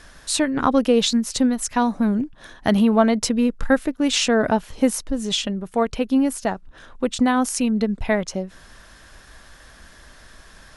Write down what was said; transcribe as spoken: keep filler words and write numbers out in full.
certain obligations to Miss Calhoun, and he wanted to be perfectly sure of his position before taking a step which now seemed imperative.